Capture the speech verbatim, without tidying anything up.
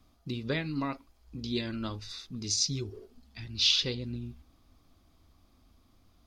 The event marked the end of the Sioux and Cheyenne